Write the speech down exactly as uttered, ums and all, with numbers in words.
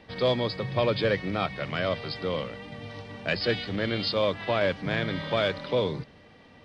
Almost apologetic knock on my office door. I said come in and saw a quiet man in quiet clothes.